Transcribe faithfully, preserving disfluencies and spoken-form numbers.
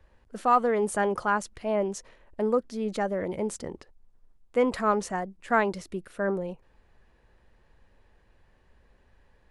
The father and son clasped hands and looked at each other an instant. Then Tom said, trying to speak firmly,